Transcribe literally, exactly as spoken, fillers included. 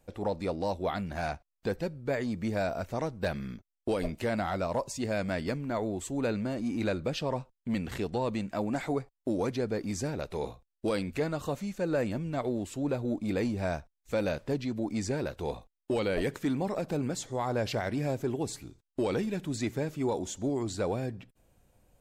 رضي الله عنها تتبعي بها أثر الدم، وإن كان على رأسها ما يمنع وصول الماء إلى البشرة من خضاب أو نحوه وجب إزالته، وإن كان خفيفا لا يمنع وصوله إليها فلا تجب إزالته. ولا يكفي المرأة المسح على شعرها في الغسل، وليلة الزفاف وأسبوع الزواج